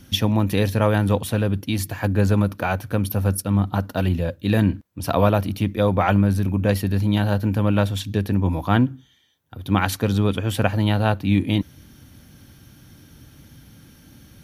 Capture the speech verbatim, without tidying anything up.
شمونت إيرتراويان زوقسلة بتقيس تحجز متقعت كم استفزما أتقليلة إلن مس أولات إثيوبيا وبعل مزل قداي سدتنياتات تملاسو سدتن بمقان أبت معسكر زوج حسر حنياتات يو إن